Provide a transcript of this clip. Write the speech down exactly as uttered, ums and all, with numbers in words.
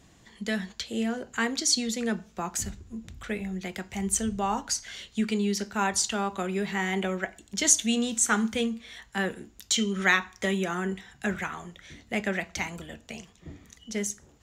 the tail, I'm just using a box of crayon, like a pencil box. You can use a cardstock or your hand, or just we need something uh, to wrap the yarn around, like a rectangular thing. Just